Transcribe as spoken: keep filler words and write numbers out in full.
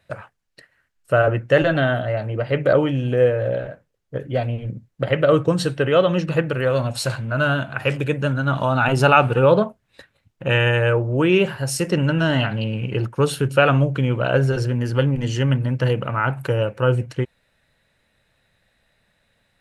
صح. فبالتالي انا يعني بحب قوي ال يعني بحب قوي كونسبت الرياضه، مش بحب الرياضه نفسها. ان انا احب جدا ان انا اه انا عايز العب رياضه. آه وحسيت ان انا يعني الكروسفيت فعلا ممكن يبقى ألذذ بالنسبه لي من الجيم، ان انت هيبقى معاك برايفت